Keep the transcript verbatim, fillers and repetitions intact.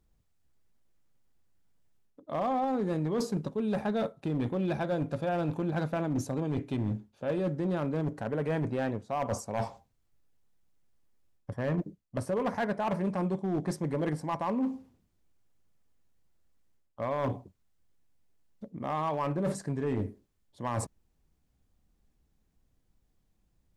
اه يعني بص، انت كل حاجه كيمياء، كل حاجه انت فعلا، كل حاجه فعلا بنستخدمها من الكيمياء، فهي الدنيا عندنا متكعبله جامد يعني، وصعبه الصراحه. أنت فاهم؟ بس اقول لك حاجه، تعرف ان انت عندكم قسم الجمارك، سمعت عنه؟ اه. آه، وعندنا في اسكندريه. سمعت.